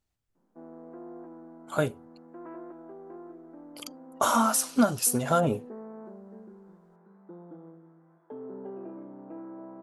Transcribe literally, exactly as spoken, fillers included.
はい。ああ、そうなんですね。はい。